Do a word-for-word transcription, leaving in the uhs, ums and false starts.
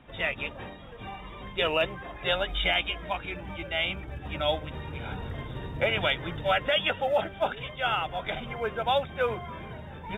check it. Dylan, Dylan, check it. Fucking your name, you know. We, we, anyway, we, well, I thank you for one fucking job, okay? You were supposed to, you